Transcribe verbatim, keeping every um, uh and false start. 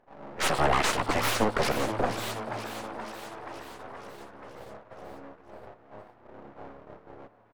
se relâche la pression que je vous pose.